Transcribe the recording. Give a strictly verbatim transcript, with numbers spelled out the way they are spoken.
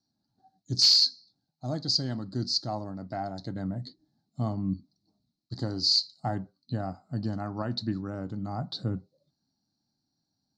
it's, I like to say I'm a good scholar and a bad academic, um, because I, yeah, again, I write to be read and not to